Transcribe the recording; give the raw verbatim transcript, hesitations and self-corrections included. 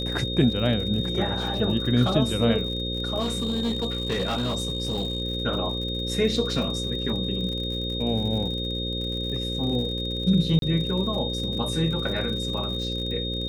食ってんじゃないの？肉とか肉練してんじゃないの？カワスベの人ってあれなんですよ、そのだから聖職者なんですよね、基本的に。おうおう。でそのヒンドゥー教のその祭りとかやるんです、バラムシって。